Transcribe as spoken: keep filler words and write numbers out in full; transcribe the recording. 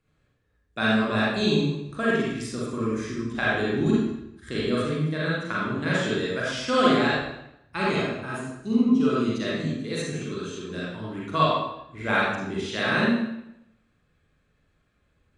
بنابراین کاری که کریستوف کلمب شروع کرده بود خیلی ها فکر می‌کردن تموم نشده و شاید اگر از این جای جدید که اسمش رو گذاشته بودن آمریکا رد بشن